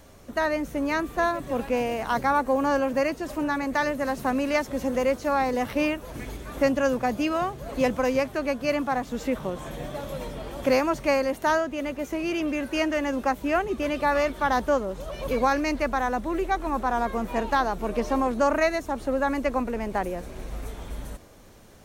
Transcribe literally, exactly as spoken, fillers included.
De enseñanza porque acaba con uno de los derechos fundamentales de las familias, que es el derecho a elegir centro educativo y el proyecto que quieren para sus hijos. Creemos que el Estado tiene que seguir invirtiendo en educación y tiene que haber para todos, igualmente para la pública como para la concertada, porque somos dos redes absolutamente complementarias.